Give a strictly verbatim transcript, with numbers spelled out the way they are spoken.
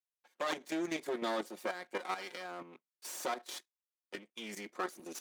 But I do need to acknowledge the fact that I am such an easy person to